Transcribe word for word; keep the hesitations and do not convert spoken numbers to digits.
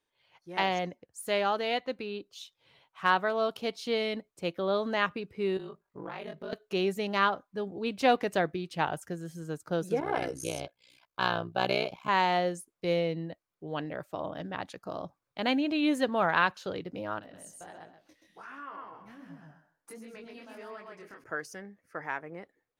Yes. And stay all day at the beach, have our little kitchen, take a little nappy poo, write a book, gazing out the, we joke it's our beach house because this is as close yes. as we're going to get. Um, but it has been wonderful and magical. And I need to use it more, actually, to be honest. But, wow. Yeah. Does it make you feel like a different person for having it?